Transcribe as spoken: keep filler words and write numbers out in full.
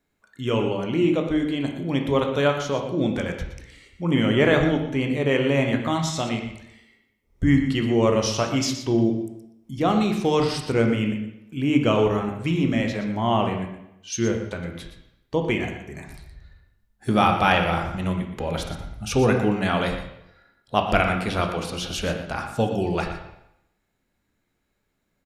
Jolloin Liigapyykin uunituoretta jaksoa kuuntelet. Mun nimi on Jere Hulttiin edelleen ja kanssani pyykkivuorossa istuu Jani Forsströmin liigauran viimeisen maalin syöttänyt Topi Nättinen. Hyvää päivää minunkin puolesta. Suuri kunnia oli Lappeenrannan kisapuistossa syöttää Fokulle.